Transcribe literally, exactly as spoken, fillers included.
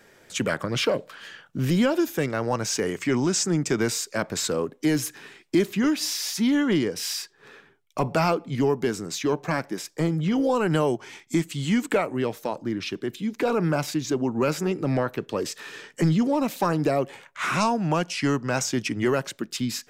you back on the show. The other thing I want to say, if you're listening to this episode, is if you're serious about your business, your practice, and you want to know if you've got real thought leadership, if you've got a message that would resonate in the marketplace, and you want to find out how much your message and your expertise